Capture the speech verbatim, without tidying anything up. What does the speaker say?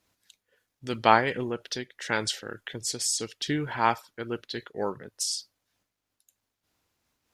The bi-elliptic transfer consists of two half-elliptic orbits.